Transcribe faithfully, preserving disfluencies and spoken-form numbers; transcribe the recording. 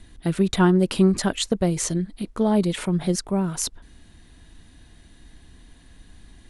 Every time the king touched the basin, it glided from his grasp.